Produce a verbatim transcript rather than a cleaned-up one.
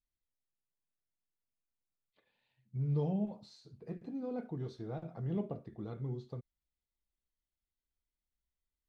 No, s- he tenido la curiosidad, a mí en lo particular me gustan